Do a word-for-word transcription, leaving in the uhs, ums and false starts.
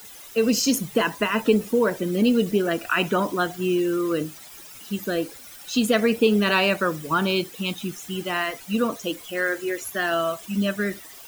it was just that back and forth. And then he would be like, I don't love you. And he's like, she's everything that I ever wanted. Can't you see that? You don't take care of yourself. You never